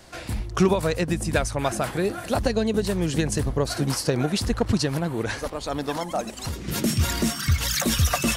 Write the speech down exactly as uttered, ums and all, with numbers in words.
klubowej edycji Dancehall Masakry, dlatego nie będziemy już więcej po prostu nic tutaj mówić, tylko pójdziemy na górę. Zapraszamy do Mandali.